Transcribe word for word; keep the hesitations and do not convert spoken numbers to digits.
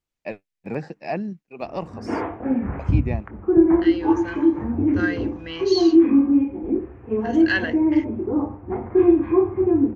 الرخ قل يبقى ارخص اكيد يعني. ايوه صح. طيب ماشي، هسألك